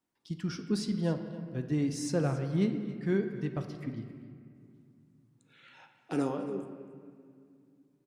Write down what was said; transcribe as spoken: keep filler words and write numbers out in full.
qui touche aussi bien des salariés que des particuliers? Alors,